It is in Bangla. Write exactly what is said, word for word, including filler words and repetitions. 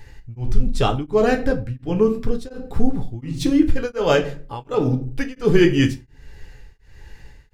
নতুন চালু করা একটা বিপণন প্রচার খুব হইচই ফেলে দেওয়ায় আমরা উত্তেজিত হয়ে গিয়েছি।